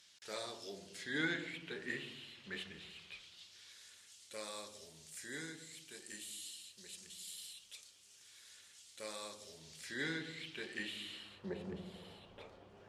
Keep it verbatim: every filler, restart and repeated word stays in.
Darum fürchte ich mich nicht. Darum fürchte ich mich nicht. Darum fürchte ich mich nicht.